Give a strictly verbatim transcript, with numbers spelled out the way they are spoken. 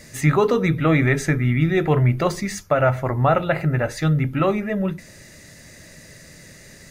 El cigoto diploide se divide por mitosis para formar la generación diploide multicelular.